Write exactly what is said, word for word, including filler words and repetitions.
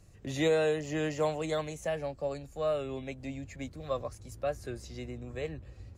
J'ai je, j'ai envoyé un message encore une fois euh, au mec de YouTube et tout. On va voir ce qui se passe, euh, si j'ai des nouvelles.